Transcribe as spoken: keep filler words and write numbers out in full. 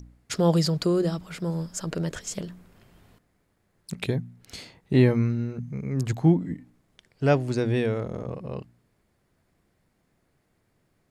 rapprochements horizontaux, des rapprochements, c'est un peu matriciel. Ok. Et euh, du coup, là, vous avez euh,